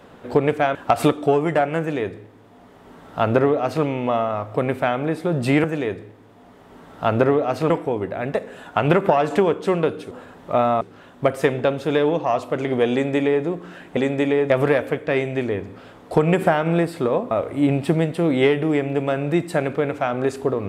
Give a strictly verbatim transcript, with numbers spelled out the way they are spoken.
కొన్ని ఫ్యామిలీ అసలు కోవిడ్ అన్నది లేదు, అందరూ అసలు కొన్ని ఫ్యామిలీస్లో జీరోది లేదు, అందరూ అసలు కోవిడ్ అంటే అందరూ పాజిటివ్ వచ్చి ఉండొచ్చు, బట్ సిమ్టమ్స్ లేవు, హాస్పిటల్కి వెళ్ళింది లేదు వెళ్ళింది లేదు ఎవరు ఎఫెక్ట్ అయ్యింది లేదు. కొన్ని ఫ్యామిలీస్లో ఇంచుమించు ఏడు ఎనిమిది మంది చనిపోయిన ఫ్యామిలీస్ కూడా ఉన్నాయి.